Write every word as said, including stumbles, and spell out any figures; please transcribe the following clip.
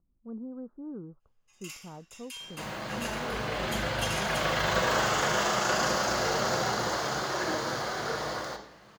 When he refused, she tried coaxing.